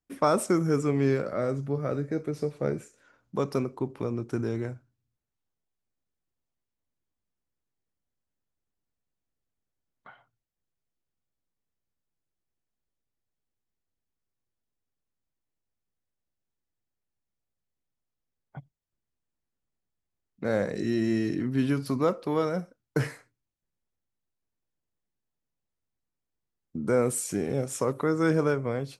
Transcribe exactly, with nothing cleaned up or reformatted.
Fácil resumir as burradas que a pessoa faz botando culpa no T D A H. É, e vídeo tudo à toa, né? Dancinha, só coisa irrelevante.